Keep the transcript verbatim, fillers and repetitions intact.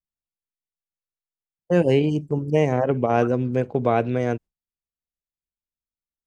अरे भाई तुमने यार बाद, अब मेरे को बाद में याद,